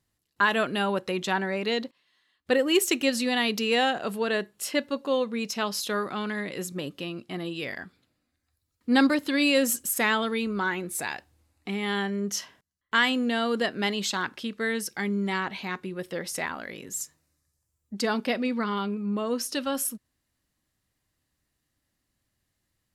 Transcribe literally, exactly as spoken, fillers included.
I don't know what they generated, but at least it gives you an idea of what a typical retail store owner is making in a year. Number three is salary mindset. And I know that many shopkeepers are not happy with their salaries. Don't get me wrong, most of us